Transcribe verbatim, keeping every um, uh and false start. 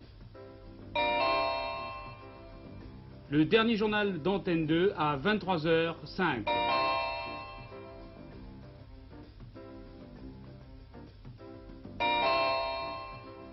Le dernier journal d'Antenne deux à vingt-trois heures cinq.